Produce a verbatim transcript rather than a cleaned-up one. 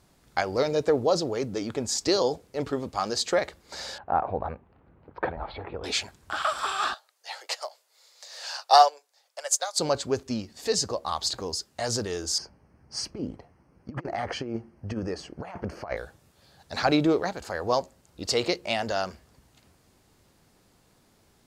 I learned that there was a way that you can still improve upon this trick. Uh, hold on, it's cutting off circulation. Ah, there we go. Um, and it's not so much with the physical obstacles as it is speed. You can actually do this rapid fire. And how do you do it rapid fire? Well, you take it and um,